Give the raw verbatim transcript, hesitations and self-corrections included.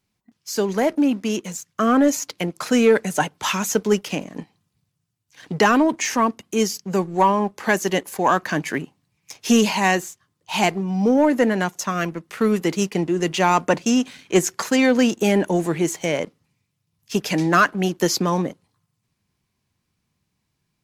So let me be as honest and clear as I possibly can. Donald Trump is the wrong president for our country. He has had more than enough time to prove that he can do the job, but he is clearly in over his head. He cannot meet this moment.